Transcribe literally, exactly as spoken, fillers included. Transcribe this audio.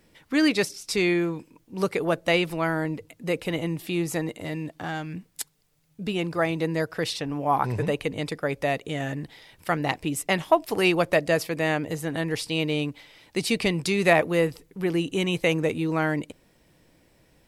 really just to look at what they've learned that can infuse and, and um, be ingrained in their Christian walk, mm-hmm. that they can integrate that in from that piece. And hopefully what that does for them is an understanding that you can do that with really anything that you learn